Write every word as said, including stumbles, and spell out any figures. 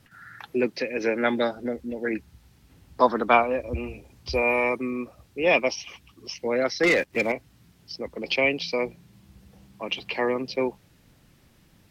looked at it as a number, not, not really bothered about it. And um, yeah, that's, that's the way I see it. You know, it's not going to change, so I'll just carry on till